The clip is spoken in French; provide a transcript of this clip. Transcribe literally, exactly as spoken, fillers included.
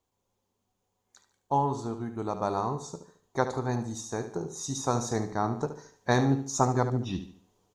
onze rue de la Balance, quatre-vingt-dix-sept, six cent cinquante, M'Tsangamouji